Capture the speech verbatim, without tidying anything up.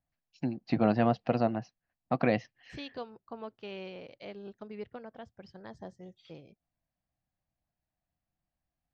Mm, Si conocí a más personas, ¿no crees? Sí, como, como que el convivir con otras personas hace que